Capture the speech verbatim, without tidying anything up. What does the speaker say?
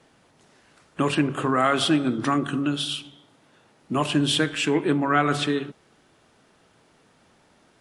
not in carousing and drunkenness, not in sexual immorality,